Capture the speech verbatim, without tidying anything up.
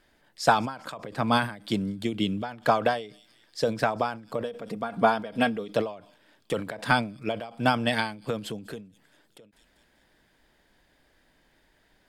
สามารถเข้าไปทำมาหากินอยู่ดินบ้านเก่าได้ซึ่งชาวบ้านก็ได้ปฏิบัติมาแบบนั้นโดยตลอดจนกระทั่งระดับน้ำในอ่างเพิ่มสูงขึ้น